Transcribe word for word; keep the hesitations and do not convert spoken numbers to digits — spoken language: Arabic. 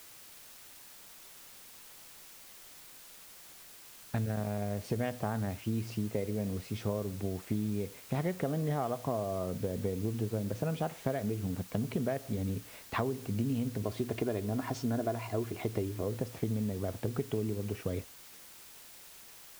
انا سمعت عنها في سي تقريبا وسي شارب، وفي في حاجات كمان ليها علاقه ب- بالويب ديزاين، بس انا مش عارف الفرق بينهم. فانت ممكن بقى يعني تحاول تديني هنت بسيطه كده، لان انا حاسس ان انا بلح قوي في الحته دي، فقلت استفيد منك بقى. فانت ممكن تقول لي برضو شويه.